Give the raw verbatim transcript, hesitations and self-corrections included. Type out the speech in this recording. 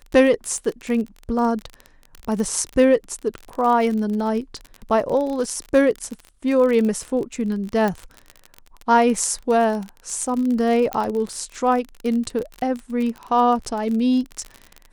spirits that drink blood, by the spirits that cry in the night, by all the spirits of fury, misfortune, and death, I swear some day I will strike into every heart I meet,